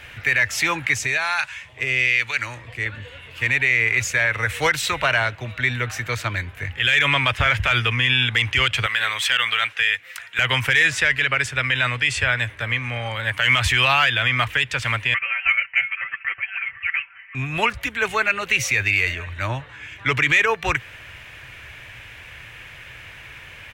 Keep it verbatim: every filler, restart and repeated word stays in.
Interacción que se da, eh, bueno, que genere ese refuerzo para cumplirlo exitosamente. El Ironman va a estar hasta el dos mil veintiocho, también anunciaron durante la conferencia. ¿Qué le parece también la noticia en esta, mismo, en esta misma ciudad, en la misma fecha se mantiene? Múltiples buenas noticias, diría yo, ¿no? Lo primero, por